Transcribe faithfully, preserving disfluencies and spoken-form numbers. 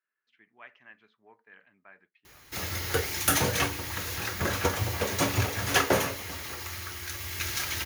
street. Why can't I just walk there and buy the P R?